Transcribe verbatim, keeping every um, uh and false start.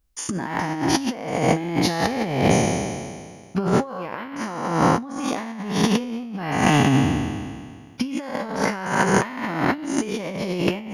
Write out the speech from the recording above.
Nein, bevor wir anfangen, muss ich an Sie hinweisen. Dieser Podcast ist eine künstliche Intelligenz.